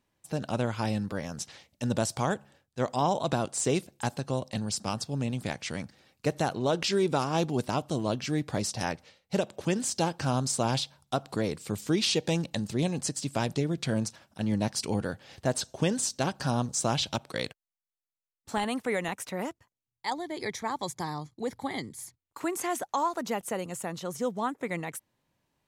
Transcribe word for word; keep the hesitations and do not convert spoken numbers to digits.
than other high-end brands. And the best part? They're all about safe, ethical, and responsible manufacturing. Get that luxury vibe without the luxury price tag. Hit up quince.com slash upgrade for free shipping and three sixty-five day returns on your next order. That's quince.com slash upgrade. Planning for your next trip? Elevate your travel style with Quince. Quince has all the jet-setting essentials you'll want for your next